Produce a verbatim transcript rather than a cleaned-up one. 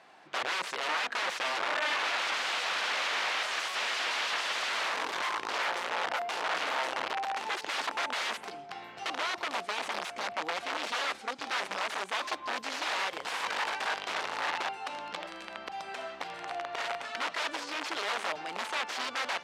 Gracias, una cosa. Boa convivência no Escampa U F M G é fruto das nossas atitudes diárias. Mercado de Gentileza, uma iniciativa da